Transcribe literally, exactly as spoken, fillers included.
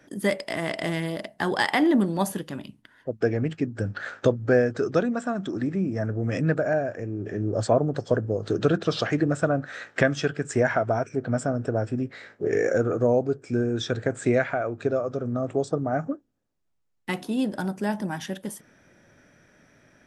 زي آه، آه، او اقل من مصر كمان. طب ده جميل جدا. طب آه، تقدري مثلا تقولي لي، يعني بما ان بقى ال- الاسعار متقاربه، تقدري ترشحي لي مثلا كام شركه سياحه ابعت لك، مثلا تبعتي لي آه، روابط لشركات سياحه او كده اقدر ان انا اتواصل معاهم؟ اكيد انا طلعت مع شركة